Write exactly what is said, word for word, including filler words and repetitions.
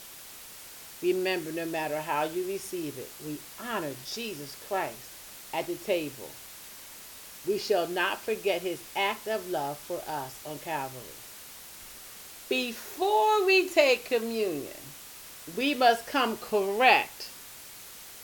Remember, no matter how you receive it, we honor Jesus Christ at the table. We shall not forget his act of love for us on Calvary. Before we take communion, we must come correct